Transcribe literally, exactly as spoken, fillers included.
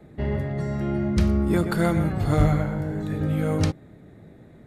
You'll come apart and you'll